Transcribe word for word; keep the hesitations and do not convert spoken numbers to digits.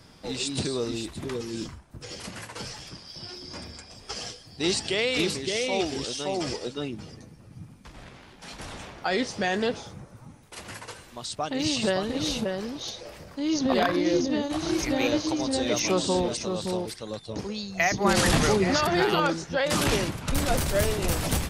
He's too elite. He's too elite. This game this is game so annoying. so annoying. Are you Spanish? My Spanish. Spanish. Spanish. He's Spanish. He's Spanish. He's Spanish. He's Spanish. Everyone. No, he's Australian. He's Australian.